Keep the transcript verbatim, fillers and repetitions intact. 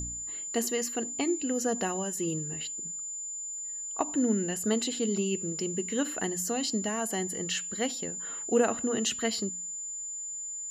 dass wir es von endloser Dauer sehen möchten. Ob nun das menschliche Leben dem Begriff eines solchen Daseins entspreche oder auch nur entsprechen,